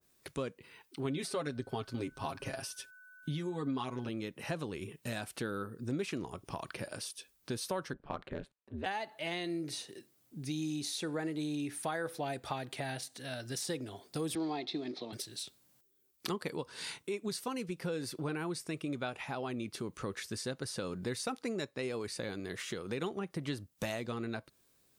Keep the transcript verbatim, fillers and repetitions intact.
But when you started the Quantum Leap podcast, you were modeling it heavily after the Mission Log podcast, the Star Trek podcast. That and the Serenity Firefly podcast, uh, The Signal. Those were my two influences. Okay, well, it was funny because when I was thinking about how I need to approach this episode, there's something that they always say on their show. They don't like to just bag on an episode.